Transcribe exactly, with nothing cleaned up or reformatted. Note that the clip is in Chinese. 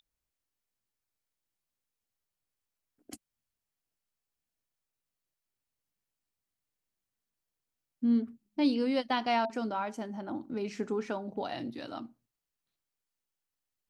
嗯，那一个月大概要挣多少钱才能维持住生活呀？你觉得？